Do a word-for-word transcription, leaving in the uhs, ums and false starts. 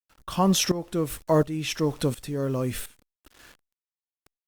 constructive or destructive to your life.